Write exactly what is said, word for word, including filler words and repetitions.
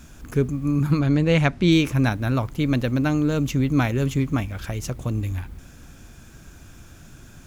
คือมันไม่ได้แฮปปี้ขนาดนั้นหรอกที่มันจะมาตั้งเริ่มชีวิตใหม่เริ่มชีวิตใหม่กับใครสักคนหนึ่งอะ